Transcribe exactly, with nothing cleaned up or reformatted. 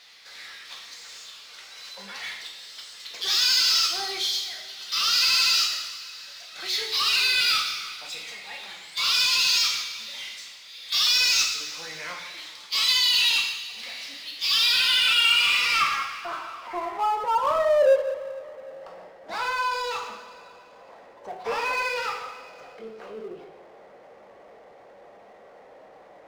Push. Push it. Watch it. Are we recording now? You got two feet. Oh my God! It's a big, it's a big baby.